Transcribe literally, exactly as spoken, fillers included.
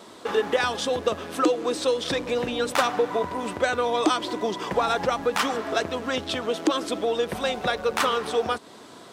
Down shoulder, flow is so sickenly unstoppable. Bruce Banner all obstacles while I drop a jewel like the rich irresponsible, inflamed like a tonsil. My